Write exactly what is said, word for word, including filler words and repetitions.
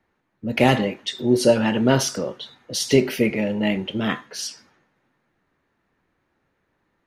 McAddict also had a mascot, a stick figure named Max.